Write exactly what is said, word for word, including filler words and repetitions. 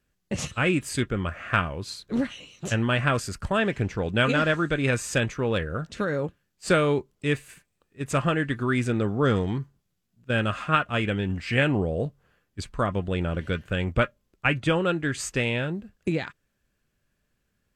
I eat soup in my house. Right. And my house is climate controlled. Now, yeah. not everybody has central air. True. So if it's one hundred degrees in the room, then a hot item in general is probably not a good thing. But I don't understand. Yeah.